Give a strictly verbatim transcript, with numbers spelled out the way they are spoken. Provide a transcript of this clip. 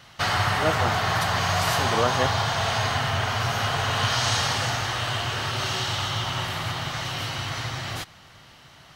Jelas mas? Oh, jelas ya.